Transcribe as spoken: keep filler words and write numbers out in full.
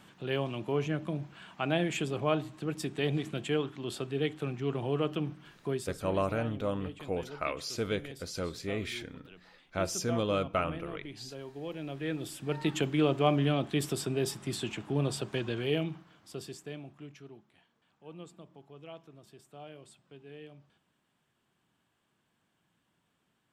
Leonom Kožnjakom, a najviše zahvaliti tvrtci Tehnix na čelu sa direktorom Đurom Horvatom, koji se... The Clarendon Courthouse Civic Association has similar boundaries. Da je ugovorena vrijednost vrtića bila dva milijuna tristo sedamdeset tisuća kuna sa P D V-om, sa sistemom ključ u ruke. Odnosno, po kvadratu nas je stajao sa P D V-om